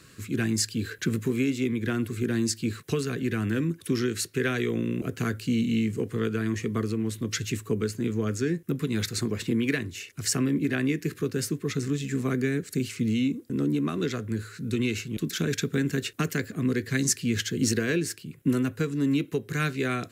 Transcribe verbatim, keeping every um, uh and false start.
irańskich, czy wypowiedzi emigrantów irańskich poza Iranem, którzy wspierają ataki i opowiadają się bardzo mocno przeciwko obecnej władzy, no ponieważ to są właśnie emigranci. A w samym Iranie tych protestów, proszę zwrócić uwagę, w tej chwili no nie mamy żadnych doniesień. Tu trzeba jeszcze pamiętać, atak amerykański, jeszcze izraelski, no na pewno nie poprawia